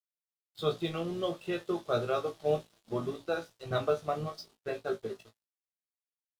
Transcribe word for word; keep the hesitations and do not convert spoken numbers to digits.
Sostiene un objeto cuadrado con volutas en ambas manos frente al pecho.